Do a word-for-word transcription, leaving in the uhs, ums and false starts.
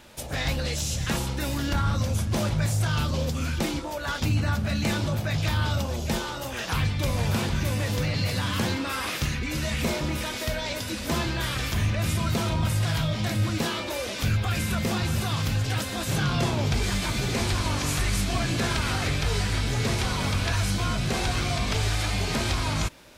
English, hazte un lado, estoy pesado. Vivo la vida peleando pecado. Alto, me duele la alma. Y dejé mi cartera en Tijuana. El soldado mascarado, ten cuidado. Paisa, paisa, estás pasado. six one nine, that's my pueblo.